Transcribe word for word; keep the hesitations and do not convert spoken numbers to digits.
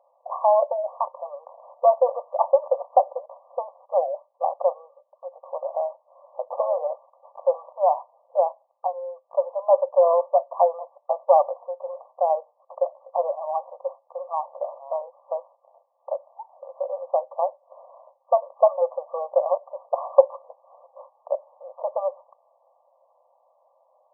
how it all happened. Like it was, I think it was such a short story, like um, what do you call it, a, a tourist thing, yeah, yeah. And there was another girl that came as, as well, but she didn't stay. I guess, I don't know why, she just didn't like it, so, so but it was, it was okay. Some, some of the people were a bit odd, just because there was